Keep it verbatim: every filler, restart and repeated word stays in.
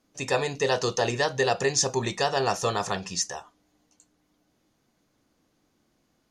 prácticamente la totalidad de la prensa publicada en la zona franquista.